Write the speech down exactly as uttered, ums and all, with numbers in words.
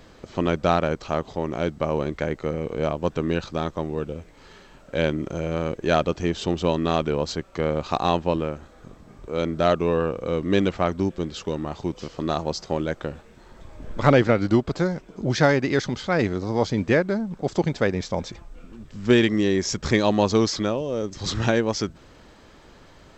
vanuit daaruit ga ik gewoon uitbouwen en kijken ja, wat er meer gedaan kan worden. En uh, ja, dat heeft soms wel een nadeel als ik uh, ga aanvallen en daardoor uh, minder vaak doelpunten scoren. Maar goed, vandaag was het gewoon lekker. We gaan even naar de doelpunten. Hoe zou je de eerste omschrijven? Dat was in derde of toch in tweede instantie? Weet ik niet eens. Het ging allemaal zo snel. Uh, volgens mij was het